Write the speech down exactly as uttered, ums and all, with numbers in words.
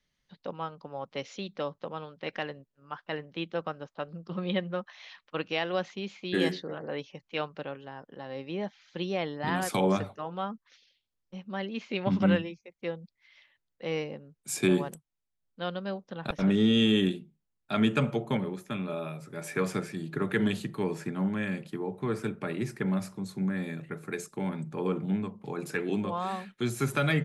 los toman como tecitos, toman un té calen- más calentito cuando están comiendo, porque algo así sí Sí, ayuda a la digestión, pero la, la bebida fría una helada, como se soda. toma, es malísimo para la Ujú. digestión. Eh, pero Sí, bueno, no, no me gustan las a gaseosas. mí, a mí tampoco me gustan las gaseosas y creo que México, si no me equivoco, es el país que más consume refresco en todo el mundo, o el segundo. Wow. Pues están ahí